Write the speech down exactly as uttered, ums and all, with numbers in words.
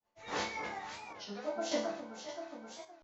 Что такое пошикать?